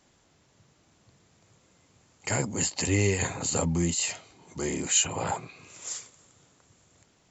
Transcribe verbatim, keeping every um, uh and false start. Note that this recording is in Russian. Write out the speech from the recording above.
как быстрее забыть бывшего